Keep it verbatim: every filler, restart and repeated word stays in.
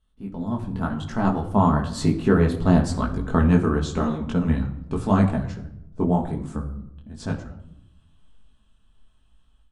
People oftentimes travel far to see curious plants like the carnivorous Darlingtonia, the flycatcher, the walking fern, et cetera.